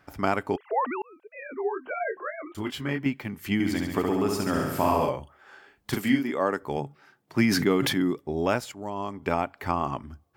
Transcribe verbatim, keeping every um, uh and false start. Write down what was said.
mathematical formulas and or diagrams which may be confusing for the listener to follow. To view the article, please go to less wrong dot com